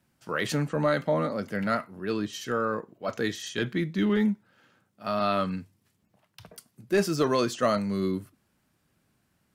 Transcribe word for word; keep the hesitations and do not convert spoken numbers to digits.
inspiration for my opponent. Like, they're not really sure what they should be doing. Um, this is a really strong move.